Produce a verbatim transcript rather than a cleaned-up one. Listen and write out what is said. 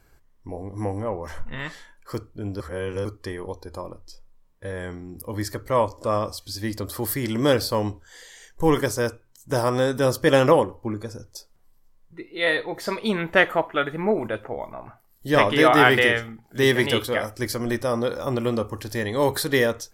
må- många år. Mm. Under sjuttio- och åttiotalet. Um, och vi ska prata specifikt om två filmer som på olika sätt, där han, där han spelar en roll på olika sätt. Det är, och som inte är kopplade till mordet på honom. Ja, det, det, är det är viktigt. Det, det är viktigt också. Att liksom en lite annorlunda porträttering. Och också det att